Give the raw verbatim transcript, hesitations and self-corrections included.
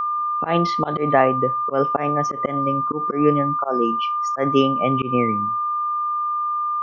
Fine's mother died while Fine was attending Cooper Union College studying engineering.